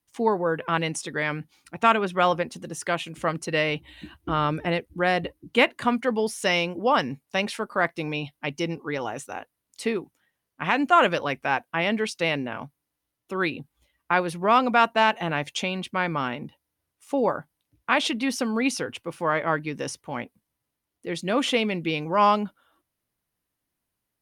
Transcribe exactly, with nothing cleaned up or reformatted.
forward on Instagram. I thought it was relevant to the discussion from today. Um, and it read, get comfortable saying, one, thanks for correcting me. I didn't realize that. Two, I hadn't thought of it like that. I understand now. Three, I was wrong about that and I've changed my mind. Four, I should do some research before I argue this point. There's no shame in being wrong.